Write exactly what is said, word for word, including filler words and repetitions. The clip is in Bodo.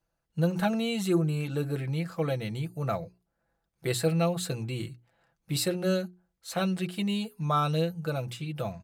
नोंथांनि जिउनि लोगोरिनि खावलायनायनि उनाव, बेसोरनाव सों दि बिसोरनो सानरिखिनि मानो गोनांथि दं।